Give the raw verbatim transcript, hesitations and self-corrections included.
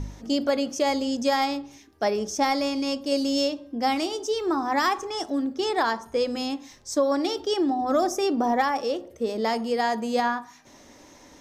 की परीक्षा ली जाए। परीक्षा लेने के लिए गणेश जी महाराज ने उनके रास्ते में सोने की मोहरों से भरा एक थैला गिरा दिया।